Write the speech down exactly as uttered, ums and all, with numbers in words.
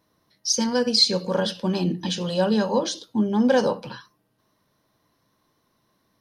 Sent l'edició corresponent a juliol i agost un nombre doble.